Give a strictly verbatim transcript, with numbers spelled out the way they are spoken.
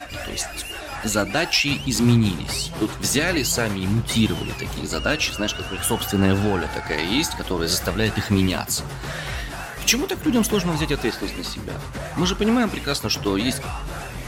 То есть задачи изменились. Тут взяли сами и мутировали такие задачи, знаешь, как у них собственная воля такая есть, которая заставляет их меняться. Почему так людям сложно взять ответственность на себя? Мы же понимаем прекрасно, что есть